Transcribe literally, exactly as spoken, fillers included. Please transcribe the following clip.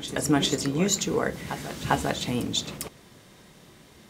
as much as you used to, or has that changed?